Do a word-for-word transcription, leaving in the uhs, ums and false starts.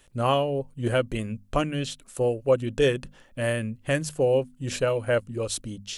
Now you have been punished for what you did, and henceforth you shall have your speech.